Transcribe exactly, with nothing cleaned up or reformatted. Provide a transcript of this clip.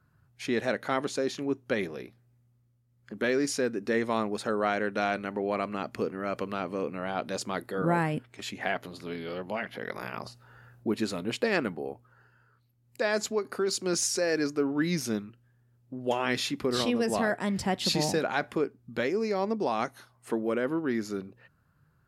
she had had a conversation with Bailey. And Bailey said that Da'Vonne was her ride or die. Number one, I'm not putting her up. I'm not voting her out. That's my girl. Right. Because she happens to be the other black chick in the house, which is understandable. That's what Christmas said is the reason why she put her she on the block. She was her untouchable. She said, I put Bailey on the block for whatever reason.